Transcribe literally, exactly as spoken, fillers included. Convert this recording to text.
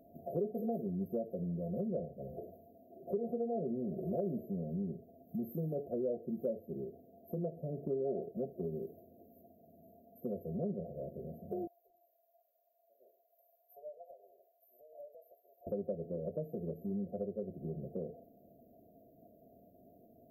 これそれまでに向き合った人間はないんじゃないかな。これそれまでに毎日のように無数の会話を繰り返している、そんな環境を持っている人たちはいないんじゃないかなと思いますね。語りかけて、私たちが急に語りかけてくれるのと、